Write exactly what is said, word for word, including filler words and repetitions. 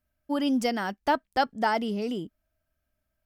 ಊರಿನ್ ಜನ ತಪ್ ತಪ್ ದಾರಿ ಹೇಳಿ